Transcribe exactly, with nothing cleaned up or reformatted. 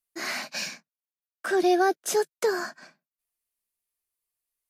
これはちょっと。